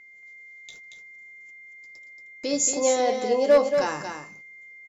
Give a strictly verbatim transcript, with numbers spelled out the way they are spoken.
песня тренировка.